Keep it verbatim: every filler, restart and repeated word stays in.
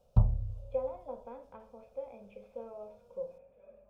Jalan Lapang Arthostel and Chiselhurst Grove